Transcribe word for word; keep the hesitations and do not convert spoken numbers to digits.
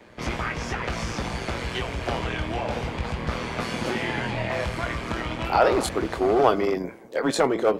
I think it's pretty cool. I mean, every time we come